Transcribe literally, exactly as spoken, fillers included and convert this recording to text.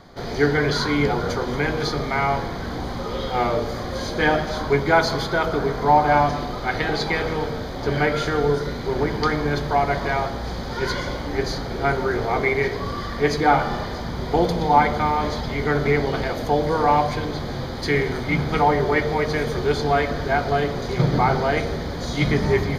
You're going to see a tremendous amount of steps. We've got some stuff that we brought out ahead of schedule to make sure we're, when we bring this product out, it's it's unreal. I mean, it it's got multiple icons. You're going to be able to have folder options. To you can put all your waypoints in for this lake, that lake, you know, by lake. You could, if you